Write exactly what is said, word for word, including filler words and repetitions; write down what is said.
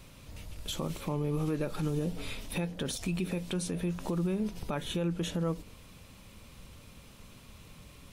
Short form এভাবে দেখানো যায়। ফ্যাক্টরস, কি কি ফ্যাক্টরস এফেক্ট করবে? Partial pressure of